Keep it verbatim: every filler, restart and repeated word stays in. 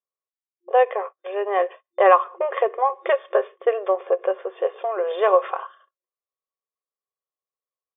D'accord, génial. Et alors concrètement, que se passe-t-il dans cette association, le Gyrophare?